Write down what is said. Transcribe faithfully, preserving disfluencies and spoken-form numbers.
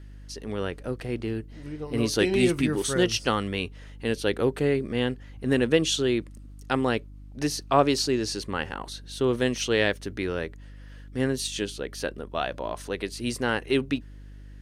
And we're like, okay, dude. And he's like, these people snitched on me. And it's like, okay, man. And then eventually, I'm like, this. Obviously, this is my house. So eventually, I have to be like, man, this is just like setting the vibe off. Like, it's he's not. It would be